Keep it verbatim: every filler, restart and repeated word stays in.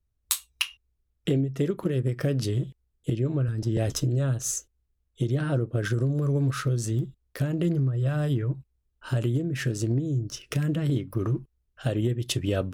Emiti erikureebeka gye eri omu rangi ya kinyaatsi eri aha rubaju rumwe rw'omushozi kandi enyima yaayo hariyo emishozi mingi kandi ahaiguru hariyo ebicu bya